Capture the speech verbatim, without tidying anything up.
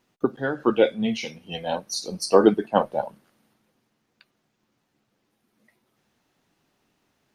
"Prepare for detonation," he announced, and started the countdown.